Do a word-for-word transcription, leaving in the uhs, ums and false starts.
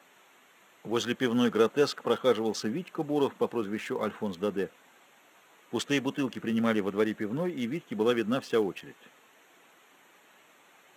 Возле пивной «Гротеск» прохаживался Витька Буров по прозвищу Альфонс Даде. Пустые бутылки принимали во дворе пивной, и Витьке была видна вся очередь.